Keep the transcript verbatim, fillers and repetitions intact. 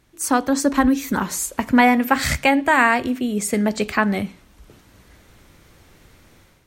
So dros y penwythnos, ac mae e'n fachgen da i fi sy'n medru canu.